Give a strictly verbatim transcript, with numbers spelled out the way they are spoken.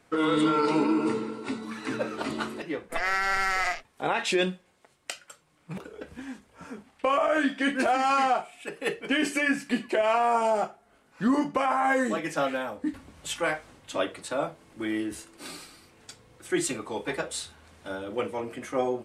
And action. Buy guitar. This is guitar. You buy. My guitar now. Strat type guitar with three single cord pickups, uh, one volume control,